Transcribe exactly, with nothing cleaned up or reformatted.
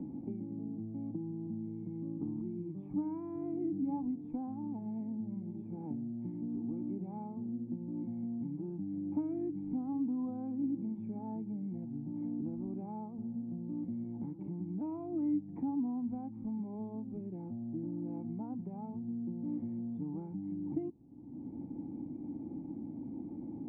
But we tried, yeah, we tried, we tried to work it out. And the hurt from the work and trying never leveled out. I can always come on back for more, but I still have my doubts. So I think